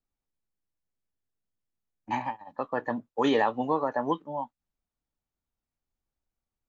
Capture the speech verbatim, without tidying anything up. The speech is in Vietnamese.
À, có coi Tam ủa vậy là ông cũng có coi Tam Quốc đúng không?